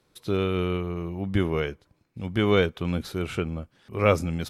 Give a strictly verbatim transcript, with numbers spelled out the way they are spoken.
убивает. Убивает он их совершенно разными